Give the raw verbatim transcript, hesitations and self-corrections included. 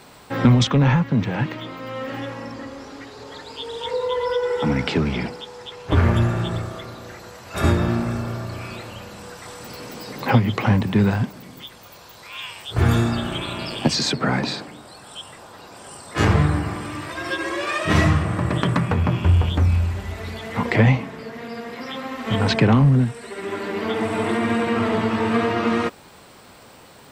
Then what's going to happen, Jack? I'm going to kill you. How do you plan to do that? That's a surprise. Okay. Then let's get on with it.